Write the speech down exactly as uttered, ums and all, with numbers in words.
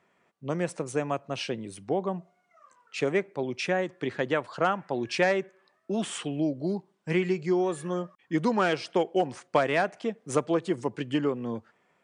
Но вместо взаимоотношений с Богом человек получает, приходя в храм, получает услугу религиозную и думая, что он в порядке, заплатив в определенную